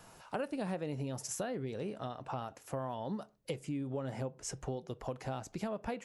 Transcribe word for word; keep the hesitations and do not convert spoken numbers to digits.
I don't think I have anything else to say, really, uh, apart from if you want to help support the podcast, become a patron.